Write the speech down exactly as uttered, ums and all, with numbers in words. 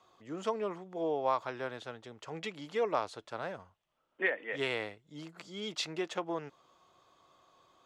윤석열 후보와 관련해서는 지금 정직 이 개월 나왔었잖아요. 예, 예. 예, 이, 이 징계 처분